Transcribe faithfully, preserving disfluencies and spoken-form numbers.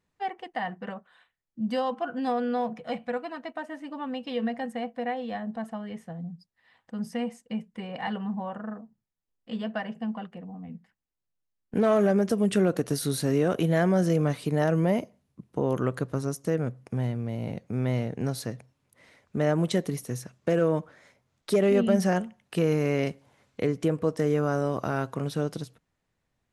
ver qué tal, pero yo por- no, no, espero que no te pase así como a mí, que yo me cansé de esperar y ya han pasado diez años. Entonces, este, a lo mejor ella aparezca en cualquier momento. No, lamento mucho lo que te sucedió y nada más de imaginarme por lo que pasaste, me, me, me, me- no sé, me da mucha tristeza. Pero quiero yo Sí. pensar que el tiempo te ha llevado a conocer otras personas.